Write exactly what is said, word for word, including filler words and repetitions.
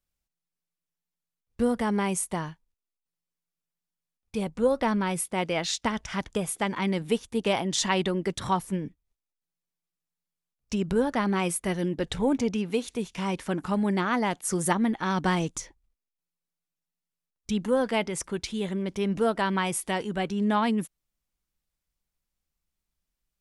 Bürgermeister. Der Bürgermeister der Stadt hat gestern eine wichtige Entscheidung getroffen. Die Bürgermeisterin betonte die Wichtigkeit von kommunaler Zusammenarbeit. Die Bürger diskutieren mit dem Bürgermeister über die neuen